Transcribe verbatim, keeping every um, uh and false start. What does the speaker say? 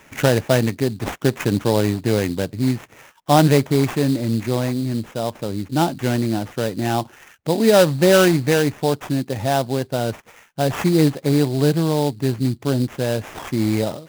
try to find a good description for what he's doing. But he's on vacation, enjoying himself, so he's not joining us right now. But we are very, very fortunate to have with us. Uh, she is a literal Disney princess. She uh,